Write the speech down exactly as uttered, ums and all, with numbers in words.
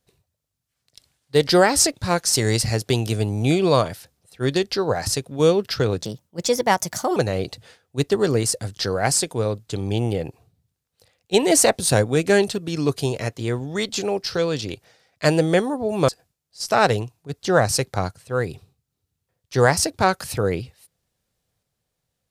The Jurassic Park series has been given new life through the Jurassic World trilogy, which is about to culminate with the release of Jurassic World Dominion. In this episode, we're going to be looking at the original trilogy and the memorable moments, starting with Jurassic Park three. Jurassic Park three